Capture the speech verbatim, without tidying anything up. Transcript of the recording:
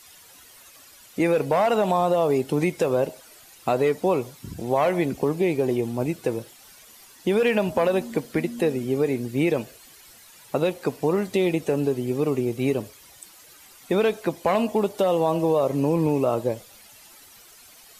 இவர் பாரத மாதாவை துதித்தவர், அதேபோல் வாழ்வின் கொள்கைகளையும் மதித்தவர். இவரிடம் பலருக்கு பிடித்தது இவரின் வீரம், அதற்கு பொருள் தேடி தந்தது இவருடைய தீரம். இவருக்கு பணம் கொடுத்தால் வாங்குவார் நூல் நூலாக,